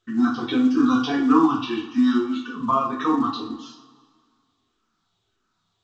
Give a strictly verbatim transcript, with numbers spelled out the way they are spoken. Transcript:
significant are the technologies used by the combatants.